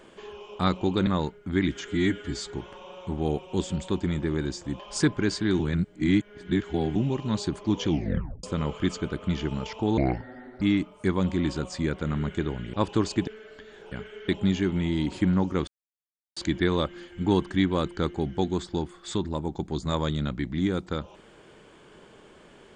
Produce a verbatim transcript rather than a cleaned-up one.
a koga imao velički episkop во осумстотини и деветдесети се преселил у и уморно се вклучил на Охридската книжевна школа и евангелизацијата на Македонија. Авторските книжевни и химнографски дела го откриваат како богослов со длабоко познавање на Библијата,